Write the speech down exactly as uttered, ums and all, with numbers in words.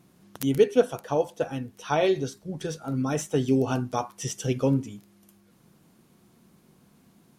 Die Witwe verkaufte einen Teil des Gutes an Meister Johann Baptist Rigondi.